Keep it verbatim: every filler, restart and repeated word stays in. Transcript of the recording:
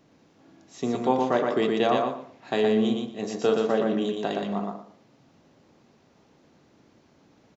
Singapore Fried Kway Tiao, Hae Mee and Stir Fried Mee Tai Mak